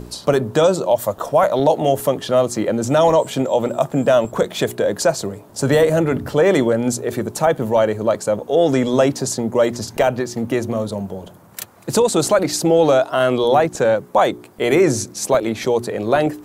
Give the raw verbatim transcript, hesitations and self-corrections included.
But it does offer quite a lot more functionality, and there's now an option of an up and down quick shifter accessory. So the eight hundred clearly wins if you're the type of rider who likes to have all the latest and greatest gadgets and gizmos on board. It's also a slightly smaller and lighter bike. It is slightly shorter in length,